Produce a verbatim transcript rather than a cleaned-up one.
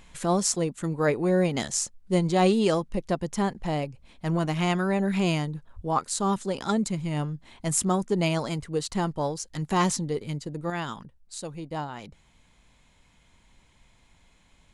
fell asleep from great weariness. Then Jael picked up a tent peg, and with a hammer in her hand, walked softly unto him, and smote the nail into his temples, and fastened it into the ground. So he died.